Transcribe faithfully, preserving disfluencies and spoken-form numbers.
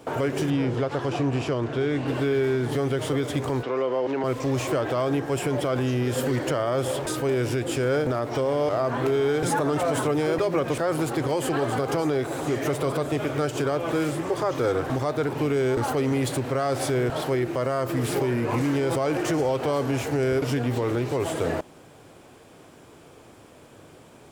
Walczyli w latach osiemdziesiątych, gdy Związek Sowiecki kontrolował niemal pół świata. Oni poświęcali swój czas, swoje życie na to, aby stanąć po stronie dobra. To każdy z tych osób odznaczonych przez te ostatnie piętnaście lat to jest bohater. Bohater, który w swoim miejscu pracy, w swojej parafii, w swojej gminie walczył o to, abyśmy żyli w wolnej Polsce.